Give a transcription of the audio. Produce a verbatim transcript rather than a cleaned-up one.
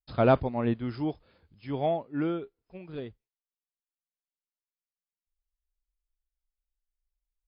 sera là pendant les deux jours durant le congrès.